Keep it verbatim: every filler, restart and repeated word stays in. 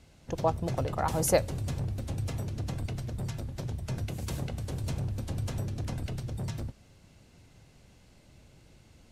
পথ মুকলি কৰা হৈছে